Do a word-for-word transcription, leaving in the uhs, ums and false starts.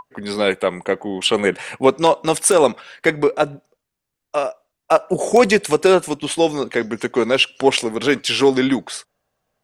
не знаю, там, как у Шанель. Вот, но, но в целом, как бы от, а, а уходит вот этот вот условно, как бы такой, знаешь, пошлое выражение, тяжелый люкс.